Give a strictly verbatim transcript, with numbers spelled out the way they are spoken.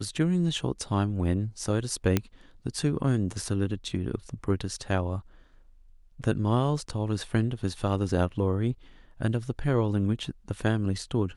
was during the short time when, so to speak, the two owned the solitude of the Brutus Tower, that Miles told his friend of his father's outlawry, and of the peril in which the family stood.